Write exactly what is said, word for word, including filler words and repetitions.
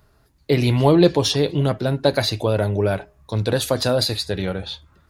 El inmueble posee una planta casi cuadrangular, con tres fachadas exteriores.